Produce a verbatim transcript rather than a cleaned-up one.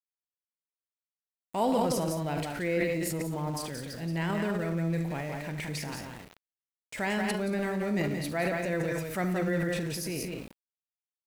All of us on the left created these little monsters, and now they're roaming the quiet countryside. Trans women are women is right up there with From the River to the Sea.